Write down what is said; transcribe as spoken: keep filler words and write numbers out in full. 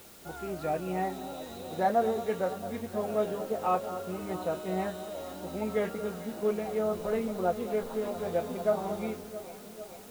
Booking जारी हैं। Designer where के ड्रेस भी दिखाऊंगा जो कि आप सुकून में चाहते हैं। सुकून के आर्टिकल्स भी खोलेंगे और बड़े ही मुनासिब रेट पे उनके रेप्लिका होंगी।